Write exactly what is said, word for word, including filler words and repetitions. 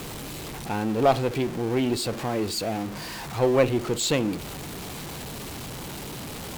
And a lot of the people were really surprised um, how well he could sing.